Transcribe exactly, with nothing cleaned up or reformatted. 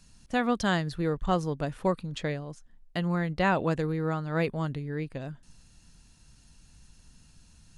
Several times we were puzzled by forking trails, and were in doubt whether we were on the right one to Eureka.